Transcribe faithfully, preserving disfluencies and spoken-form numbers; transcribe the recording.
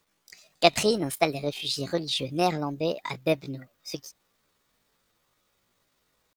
Catherine installe des réfugiés religieux néerlandais à Dębno, ce qui